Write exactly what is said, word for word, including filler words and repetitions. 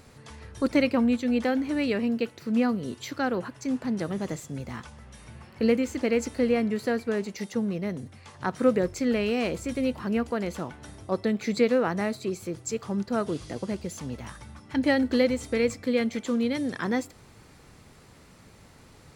호텔에 격리 중이던 해외 여행객 두 명이 추가로 확진 판정을 받았습니다. 글래디스 베레즈클리안 뉴사우스웨일즈 주총리는 앞으로 며칠 내에 시드니 광역권에서 어떤 규제를 완화할 수 있을지 검토하고 있다고 밝혔습니다. 한편 글래디스 베레즈클리안 주총리는 아나스타